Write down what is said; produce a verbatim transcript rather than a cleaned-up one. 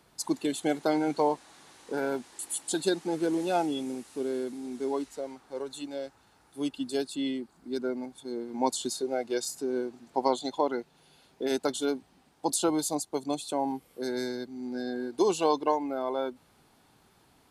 skutkiem śmiertelnym, to przeciętny wielunianin, który był ojcem rodziny, dwójki dzieci, jeden młodszy synek jest poważnie chory. Także potrzeby są z pewnością duże, ogromne, ale